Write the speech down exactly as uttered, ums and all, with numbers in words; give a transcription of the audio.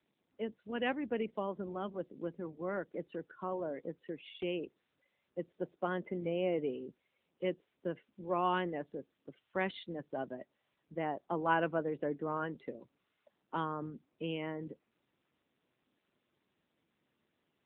it's what everybody falls in love with with her work. It's her color, it's her shape, it's the spontaneity, it's the rawness, it's the freshness of it that a lot of others are drawn to. Um, and